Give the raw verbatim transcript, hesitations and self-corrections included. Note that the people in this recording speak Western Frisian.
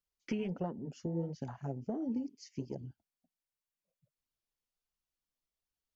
Stienklompen soenen se har wol lyts fiele.